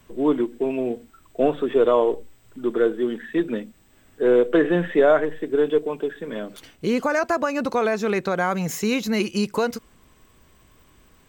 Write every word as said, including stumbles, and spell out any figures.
orgulho como cônsul-geral do Brasil em Sydney, é, presenciar esse grande acontecimento. E qual é o tamanho do colégio eleitoral em Sydney e quanto...